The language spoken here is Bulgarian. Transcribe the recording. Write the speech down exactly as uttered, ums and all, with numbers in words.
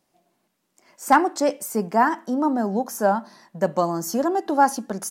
Само че сега имаме лукса да балансираме това си представление